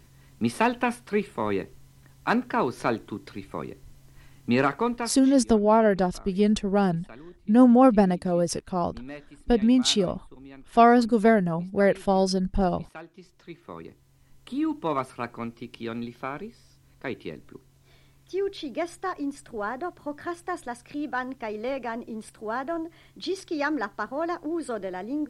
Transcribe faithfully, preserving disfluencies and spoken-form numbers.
Mi saltas trifoje. Ancau saltu trifoje. Soon as the water doth begin to run, no more Beneco is it called, but Mincio, far as Governo, where it falls in Po. Kiu povas rakonti kion li faris? Kaj tiel plu. Tiu ci gesta instruado prokrastas la skriban kaj legan instruadon ĝis kiam la parola uzo de la lingvo